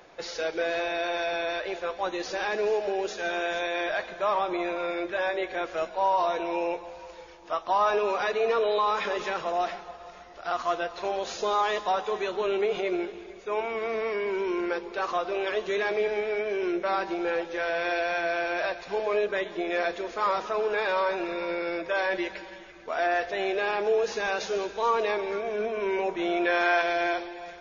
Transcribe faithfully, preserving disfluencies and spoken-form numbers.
السماء فقد سألوا موسى أكبر من ذلك فقالوا, فقالوا أرنا الله جهرة فأخذتهم الصاعقة بظلمهم ثم اتخذوا العجل من بعد ما جاءتهم البينات فعفونا عن ذلك وآتينا موسى سلطانا مبينا.